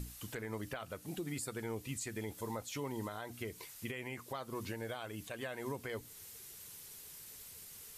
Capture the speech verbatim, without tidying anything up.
tutte le novità dal punto di vista delle notizie e delle informazioni, ma anche direi nel quadro generale italiano e europeo.